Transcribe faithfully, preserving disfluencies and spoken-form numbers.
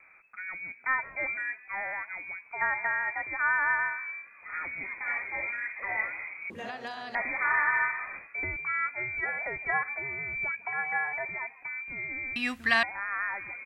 La la la la. You play.